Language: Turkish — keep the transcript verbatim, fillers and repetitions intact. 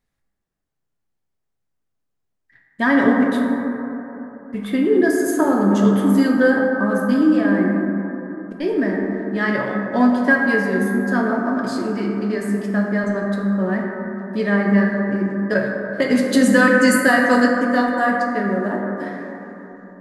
Yani o bütün, bütünlüğü nasıl sağlamış? otuz yılda az değil yani. Değil mi? Yani on kitap yazıyorsun tamam ama şimdi biliyorsun kitap yazmak çok kolay. Bir ayda e, dört- üç yüz dört yüz sayfalık kitaplar çıkarıyorlar.